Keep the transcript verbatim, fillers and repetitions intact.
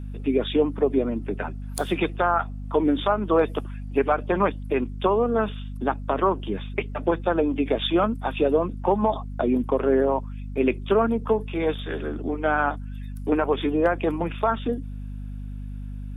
investigación propiamente tal. Así que está comenzando esto de parte nuestra. En todas las, las parroquias está puesta la indicación hacia dónde, cómo hay un correo electrónico que es una, una posibilidad que es muy fácil.